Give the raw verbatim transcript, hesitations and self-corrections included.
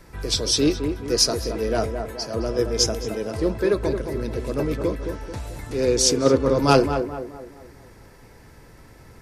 Eso sí, desacelerar. Se habla de desaceleración, pero con crecimiento económico. Eh, si no recuerdo mal,